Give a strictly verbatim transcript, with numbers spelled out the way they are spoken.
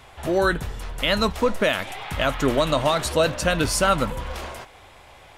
Ford, and the putback after won the Hawks led ten to seven.